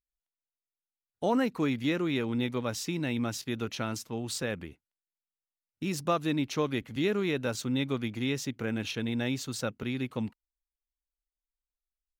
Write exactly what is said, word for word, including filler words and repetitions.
Onaj koji vjeruje u njegova Sina ima svjedočanstvo u sebi. Izbavljeni čovjek vjeruje da su njegovi grijesi prenešeni na Isusa prilikom